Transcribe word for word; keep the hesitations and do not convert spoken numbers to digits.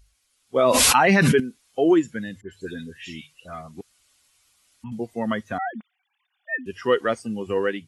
Well, I had been always been interested in the Sheik. Um, before my time, Detroit wrestling was already